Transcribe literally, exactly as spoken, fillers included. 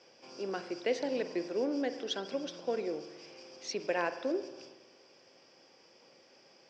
Οι μαθητές αλληλεπιδρούν με τους ανθρώπους του χωριού. Συμπράττουν